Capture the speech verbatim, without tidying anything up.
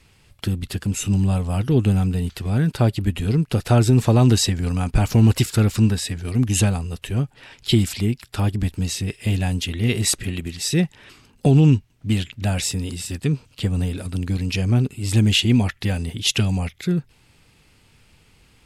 bir takım sunumlar vardı. O dönemden itibaren takip ediyorum. Tarzını falan da seviyorum. Yani performatif tarafını da seviyorum. Güzel anlatıyor. Keyifli, takip etmesi eğlenceli, esprili birisi. Onun bir dersini izledim. Kevin Hale adını görünce hemen izleme şeyim arttı, yani iştahım arttı.